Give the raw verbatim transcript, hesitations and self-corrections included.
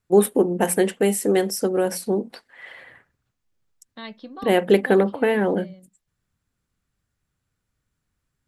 busco bastante conhecimento sobre o assunto Ah, que para ir bom, que bom aplicando com ela. que